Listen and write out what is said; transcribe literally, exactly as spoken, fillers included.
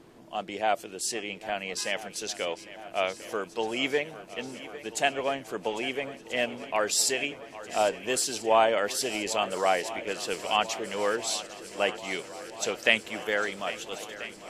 on behalf of the city and county of San Francisco uh, for believing in the Tenderloin, for believing in our city. Uh, this is why our city is on the rise, because of entrepreneurs like you. So thank you very much, Lister.